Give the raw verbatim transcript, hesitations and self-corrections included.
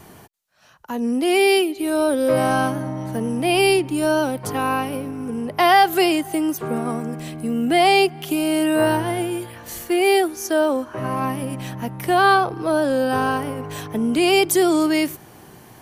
I need your love, I need your time. When everything's wrong, you make it right. I feel so high, I come alive. I need to be